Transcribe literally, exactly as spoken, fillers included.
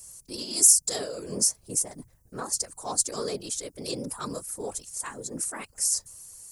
"These stones," he said, "must have cost your ladyship an income of forty thousand francs."